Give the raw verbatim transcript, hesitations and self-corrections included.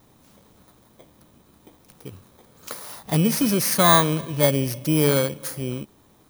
And this is a song that is dear to